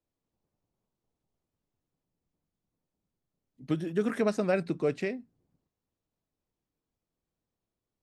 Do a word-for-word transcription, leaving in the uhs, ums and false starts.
Pues yo yo creo que vas a andar en tu coche.